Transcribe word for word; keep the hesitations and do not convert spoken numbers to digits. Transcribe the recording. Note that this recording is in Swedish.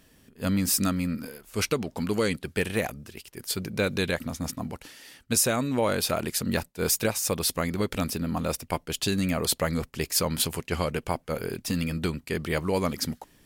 Jag minns när min första bok kom, då var jag inte beredd riktigt. Så det, det räknas nästan bort. Men sen var jag så här liksom jättestressad och sprang. Det var ju på den tiden man läste papperstidningar och sprang upp liksom så fort jag hörde papper, tidningen dunka i brevlådan liksom.